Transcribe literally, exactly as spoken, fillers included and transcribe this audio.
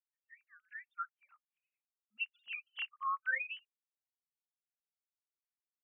We can't keep cooperating.